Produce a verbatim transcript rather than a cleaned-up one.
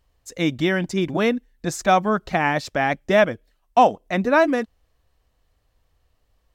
It's a guaranteed win. Discover Cashback Debit. Oh, and did I mention